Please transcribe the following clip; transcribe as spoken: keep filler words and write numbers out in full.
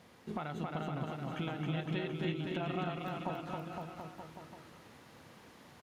para soprano, clarinete y guitarra.